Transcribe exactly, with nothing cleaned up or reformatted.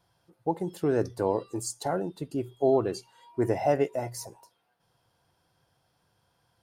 walking through the door and starting to give orders with a heavy accent.